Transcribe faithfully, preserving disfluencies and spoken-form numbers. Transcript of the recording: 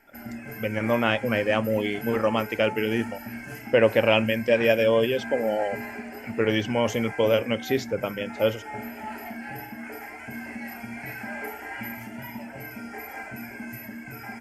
vendiendo una, una idea muy, muy romántica del periodismo, pero que realmente a día de hoy es como el periodismo sin el poder no existe también, ¿sabes?